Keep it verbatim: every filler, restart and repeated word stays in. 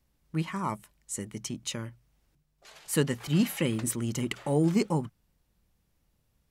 "We have," said the teacher. So the three friends laid out all the objects